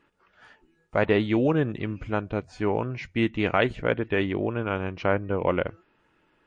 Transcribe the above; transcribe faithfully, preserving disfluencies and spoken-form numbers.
Bei der Ionenimplantation spielt die Reichweite der Ionen eine entscheidende Rolle.